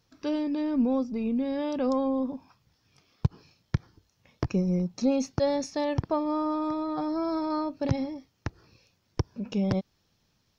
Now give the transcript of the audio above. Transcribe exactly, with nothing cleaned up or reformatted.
tenemos dinero. Qué triste ser pobre. Qué